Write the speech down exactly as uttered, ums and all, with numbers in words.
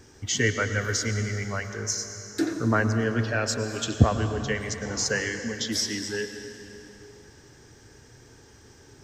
In shape, I've never seen anything like this. Reminds me of a castle, which is probably what Jamie's gonna say when she sees it.